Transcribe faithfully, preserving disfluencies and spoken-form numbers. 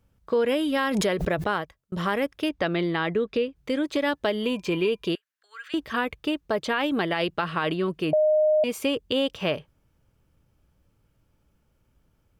कोरैयार जलप्रपात भारत के तमिलनाडु के तिरुचिरापल्ली जिले के पूर्वी घाट के पचाईमलाई पहाड़ियों के में से एक है।